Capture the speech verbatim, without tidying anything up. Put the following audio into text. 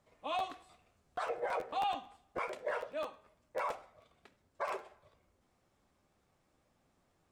Halt! Halt! Yo!